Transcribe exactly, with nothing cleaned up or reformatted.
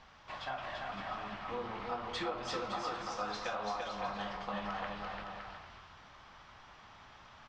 I'm two episodes, so I just gotta watch the one that's playing right now.